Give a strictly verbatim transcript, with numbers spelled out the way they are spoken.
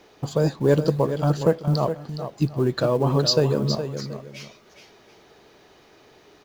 Fue descubierto por Alfred Knopf y publicado bajo el sello Knox.